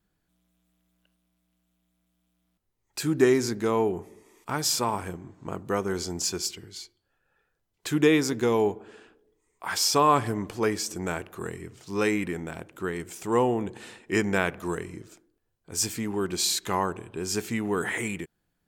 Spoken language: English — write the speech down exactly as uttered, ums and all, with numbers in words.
Two days ago, I saw him, my brothers and sisters. Two days ago, I saw him placed in that grave, laid in that grave, thrown in that grave, as if he were discarded, as if he were hated.